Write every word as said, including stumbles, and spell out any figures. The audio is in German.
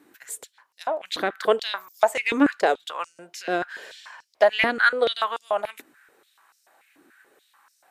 fest. Ja? Und schreibt drunter, was ihr gemacht habt. Und äh, dann lernen andere darüber und haben